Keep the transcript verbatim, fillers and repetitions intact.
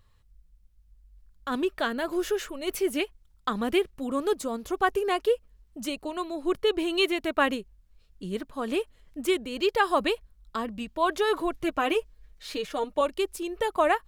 আমি কানাঘুষো শুনেছি যে আমাদের পুরনো যন্ত্রপাতি নাকি যে কোনও মুহূর্তে ভেঙে যেতে পারে। এর ফলে যে দেরিটা হবে আর বিপর্যয় ঘটতে পারে সে সম্পর্কে চিন্তা করা